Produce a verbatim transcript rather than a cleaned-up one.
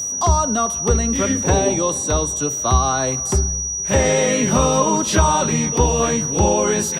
are not willing, prepare yourselves to fight. Hey ho, Charlie boy, war is